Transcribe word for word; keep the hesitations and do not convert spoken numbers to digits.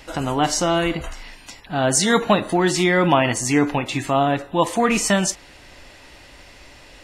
On the left side, uh, zero point four zero minus zero point two five, well, forty cents.